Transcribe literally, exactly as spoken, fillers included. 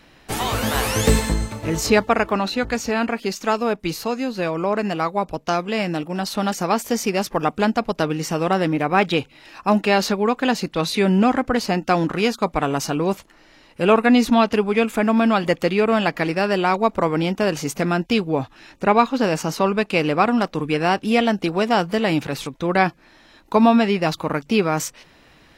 El CIAPA reconoció que se han registrado episodios de olor en el agua potable en algunas zonas abastecidas por la planta potabilizadora de Miravalle, aunque aseguró que la situación no representa un riesgo para la salud. El organismo atribuyó el fenómeno al deterioro en la calidad del agua proveniente del sistema antiguo, trabajos de desasolve que elevaron la turbiedad y a la antigüedad de la infraestructura. Como medidas correctivas,